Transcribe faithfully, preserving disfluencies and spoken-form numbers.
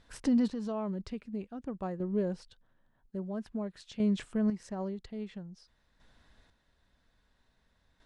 extended his arm and taking the other by the wrist, they once more exchanged friendly salutations.